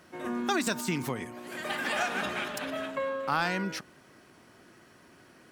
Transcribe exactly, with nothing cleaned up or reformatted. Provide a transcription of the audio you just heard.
Let me set the scene for you. I'm tr-